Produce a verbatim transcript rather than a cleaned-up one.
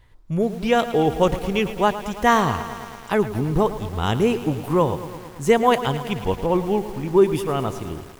মোক দিয়া ঔষধখিনিৰ সোৱাদ তিতা আৰু গোন্ধ ইমানেই উগ্ৰ যে মই আনকি বটলবোৰ খুলিবই বিচৰা নাছিলোঁ।